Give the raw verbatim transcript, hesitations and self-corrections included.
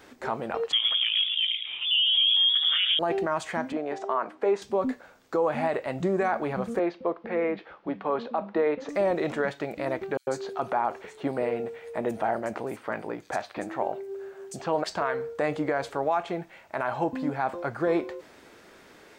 coming up. Like Mousetrap Genius on Facebook, go ahead and do that. We have a Facebook page. We post updates and interesting anecdotes about humane and environmentally friendly pest control. Until next time, thank you guys for watching, and I hope you have a great